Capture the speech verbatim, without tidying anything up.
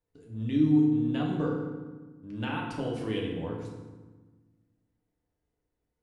new number, not toll-free anymore.